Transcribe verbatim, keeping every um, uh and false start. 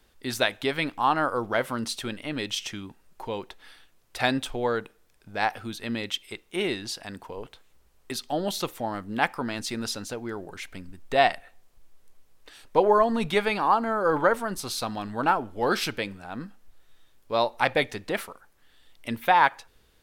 is that giving honor or reverence to an image to, quote, tend toward that whose image it is, end quote, is almost a form of necromancy in the sense that we are worshiping the dead. But we're only giving honor or reverence to someone. We're not worshiping them. Well, I beg to differ. In fact,